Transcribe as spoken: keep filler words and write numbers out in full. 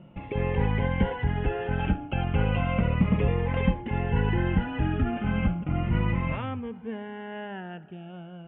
I'm a bad guy.